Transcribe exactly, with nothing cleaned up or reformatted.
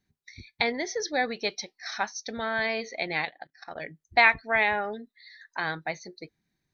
And this is where we get to customize and add a colored background um, by simply